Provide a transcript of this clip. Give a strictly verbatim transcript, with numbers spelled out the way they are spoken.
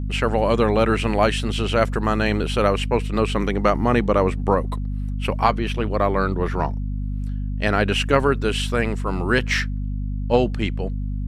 several other letters and licenses after my name that said I was supposed to know something about money, but I was broke. So obviously what I learned was wrong. And I discovered this thing from rich old people